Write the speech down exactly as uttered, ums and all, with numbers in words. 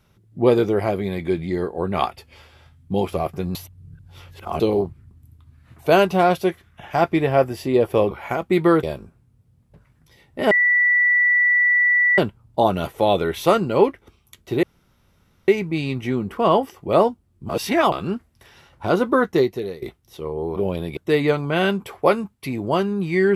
whether they're having a good year or not. Most often. So, fantastic. Happy to have the C F L. Happy birthday again. And on a father-son note, today being June twelfth, well, my son has a birthday today. So, going to get the young man, twenty-one years